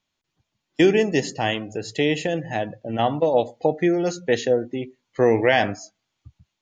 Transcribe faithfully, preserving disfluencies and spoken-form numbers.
During this time the station had a number of popular specialty programmes.